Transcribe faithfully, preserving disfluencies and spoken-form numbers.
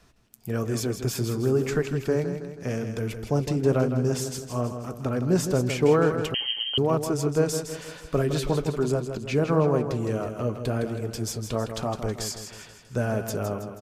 You know, these are. This is a really tricky thing, and there's plenty that I missed. On, that I missed, I'm sure, in terms of nuances of this. But I just wanted to present the general idea of diving into some dark topics that um,